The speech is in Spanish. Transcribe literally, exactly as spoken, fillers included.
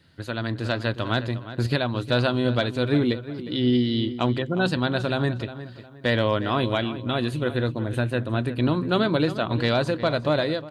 solamente salsa de tomate. Es que la mostaza a mí me parece horrible. Y aunque es una semana solamente, pero no, igual, no, yo sí prefiero comer salsa de tomate, que no, no me molesta, aunque va a ser para toda la vida.